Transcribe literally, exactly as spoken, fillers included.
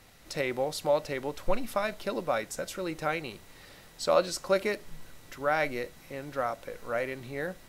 table, small table, twenty-five kilobytes. That's really tiny. So I'll just click it, drag it, and drop it right in here.